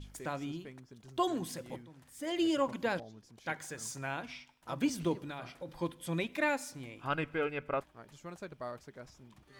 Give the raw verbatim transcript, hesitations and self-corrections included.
staví, k tomu se potom celý rok daří. Tak se snaž a vyzdob náš obchod co nejkrásněji. Hany pilně pracují.